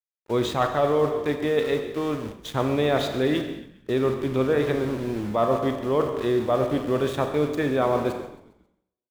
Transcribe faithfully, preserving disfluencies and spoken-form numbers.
ওই শাখা রোড থেকে একটু সামনে আসলেই এই রোডটি ধরে এখানে বারো ফিট রোড, এই বারো ফিট রোডের সাথে হচ্ছে যে আমাদের